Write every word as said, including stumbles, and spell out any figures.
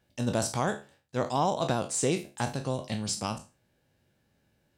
And the best part? They're all about safe, ethical, and responsible.